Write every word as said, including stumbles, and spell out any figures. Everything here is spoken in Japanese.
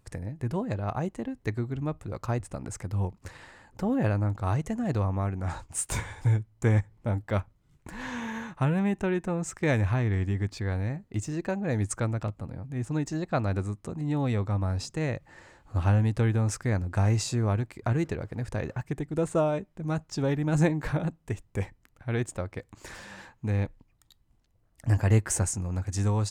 くてね。でどうやら空いてるって Google マップでは書いてたんですけど、どうやらなんか空いてないドアもあるなっつってねでなんかハルミトリトンスクエアに入る入り口がねいちじかんぐらい見つかんなかったのよ。でそのいちじかんの間ずっと尿意を我慢してハルミトリトンスクエアの外周を歩き歩いてるわけね。ふたりで開けてくださいってマッチはいりませんかって言って歩いてたわけで、なんかレクサスのなんか自動